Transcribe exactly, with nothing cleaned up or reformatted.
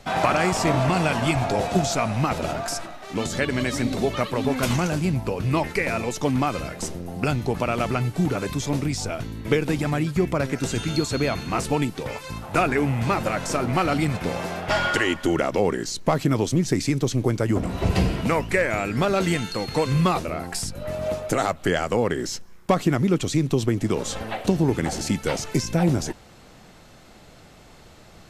Para ese mal aliento, usa Madrax. Los gérmenes en tu boca provocan mal aliento. Noquéalos con Madrax. Blanco para la blancura de tu sonrisa. Verde y amarillo para que tu cepillo se vea más bonito. Dale un Madrax al mal aliento. Trituradores, página dos mil seiscientos cincuenta y uno. Noquea al mal aliento con Madrax. Trapeadores, página mil ochocientos veintidós. Todo lo que necesitas está en la sección.